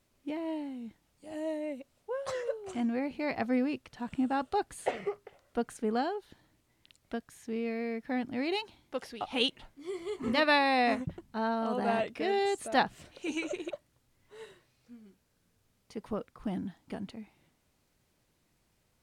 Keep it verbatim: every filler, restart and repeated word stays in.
Yay. Yay. Woo. And we're here every week talking about books. Books we love. Books we're currently reading. Books we hate. Never. All, All that, that good, good stuff. stuff. To quote Quinn Gunter.